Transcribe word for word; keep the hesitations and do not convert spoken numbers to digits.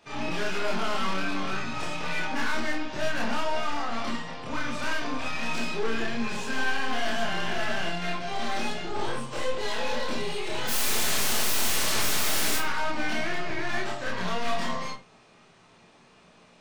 نعم انت الهوى والفن والانسان نعم انت الهوى